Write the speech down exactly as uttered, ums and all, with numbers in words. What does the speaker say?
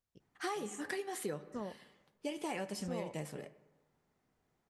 はい、わかりますよ。そう。やりたい、私もやりたい、そそれ。